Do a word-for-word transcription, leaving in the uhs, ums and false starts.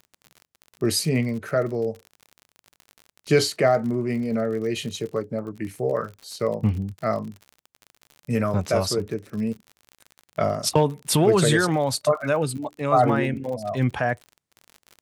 we're seeing incredible, just God moving in our relationship like never before. So, mm-hmm. um, you know, that's, that's awesome. What it did for me. Uh, so, so what was your most, that was, it was my most uh, impact